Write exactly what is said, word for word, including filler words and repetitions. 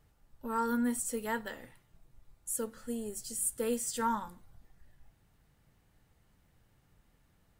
We're all in this together. So please, just stay strong.